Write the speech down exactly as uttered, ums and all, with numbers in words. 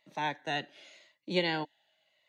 The fact that, you know,